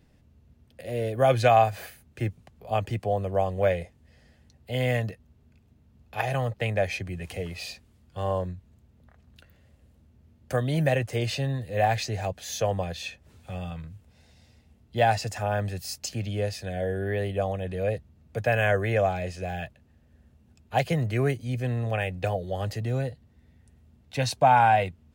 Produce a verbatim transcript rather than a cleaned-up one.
it rubs off pe- on people in the wrong way. And I don't think that should be the case. Um, for me, meditation, it actually helps so much. Um, yes, at times it's tedious and I really don't want to do it. But then I realize that I can do it even when I don't want to do it, just by